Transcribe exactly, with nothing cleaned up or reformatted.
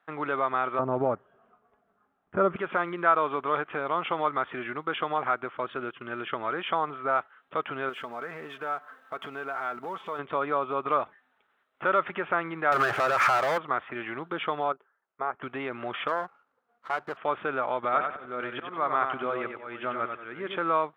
انگوله و مرزان آباد. ترافیک سنگین در آزادراه تهران شمال مسیر جنوب به شمال حد فاصل تونل شماره شانزده تا تونل شماره هجده و تونل البرز تا انتهای آزادراه. ترافیک سنگین در محور هراز مسیر جنوب به شمال محدوده مشا حد فاصل آب اسب لاریجان و محدوده‌های بایجان و صنایع چلاو